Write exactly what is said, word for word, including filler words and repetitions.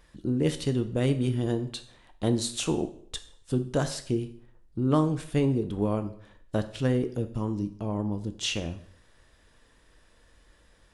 lifted a baby hand and stroked the dusky, long-fingered one that lay upon the arm of the chair.